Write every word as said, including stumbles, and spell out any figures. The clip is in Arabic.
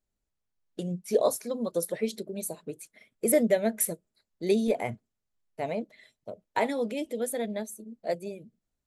انت اصلا ما تصلحيش تكوني صاحبتي، اذا ده مكسب ليا انا. تمام. طب انا واجهت مثلا نفسي ادي